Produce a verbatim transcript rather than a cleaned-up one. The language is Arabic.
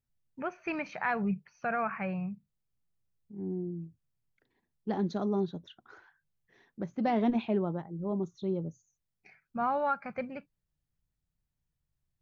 بصي مش قوي بصراحة يعني. مم. لا ان شاء الله انا شاطره. بس بقى اغاني حلوه بقى اللي هو مصريه بس. ما هو كاتب لك